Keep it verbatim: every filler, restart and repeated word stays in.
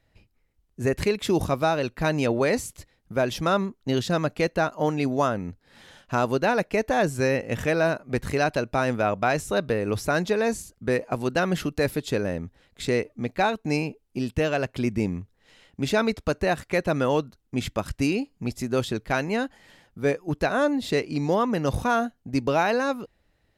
זה התחיל כשהוא חבר אל קניה ווסט, ועל שמם נרשם הקטע Only One. העבודה על הקטע הזה החלה בתחילת אלפיים וארבע עשרה בלוס אנג'לס, בעבודה משותפת שלהם, כשמקארטני אילתר על הקלידים. משם התפתח קטע מאוד משפחתי מצידו של קניה, והוא טען שאימו המנוחה דיברה אליו